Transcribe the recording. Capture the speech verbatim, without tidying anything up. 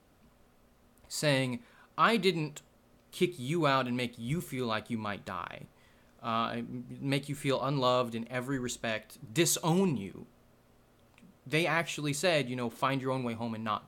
saying, I didn't kick you out and make you feel like you might die, uh, make you feel unloved in every respect, disown you. They actually said, you know, find your own way home and not